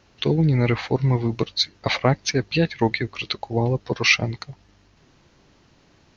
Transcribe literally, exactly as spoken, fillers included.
Налаштовані на реформи виборці, а фракція п'ять років критикувала Порошенка.